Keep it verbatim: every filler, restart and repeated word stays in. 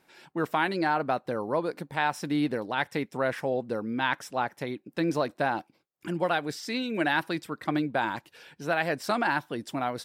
We're finding out about their aerobic capacity, their lactate threshold, their max lactate, things like that. And what I was seeing when athletes were coming back is that I had some athletes when I was